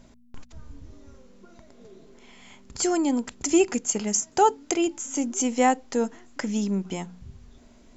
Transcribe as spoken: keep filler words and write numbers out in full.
тюнинг двигателя сто тридцать девятую квимби